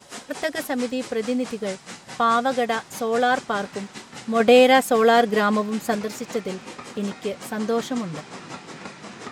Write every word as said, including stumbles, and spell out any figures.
പ്രവർത്തക സമിതി പ്രതിനിധികൾ പാവഗഡ സോളാർ പാർക്കും മൊഢേര സോളാർ ഗ്രാമവും സന്ദർശിച്ചതിൽ എനിക്ക് സന്തോഷമുണ്ട്.